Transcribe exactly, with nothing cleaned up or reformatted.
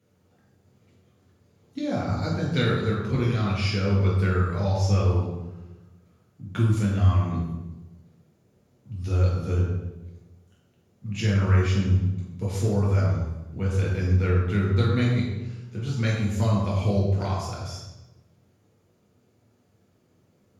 Yeah, I think they're they're putting on a show, but they're also goofing on the the generation before them with it, and they're they're they're making they're just making fun of the whole process.